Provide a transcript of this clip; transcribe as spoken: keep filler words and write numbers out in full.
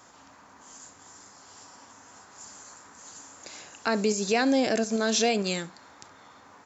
обезьяны размножение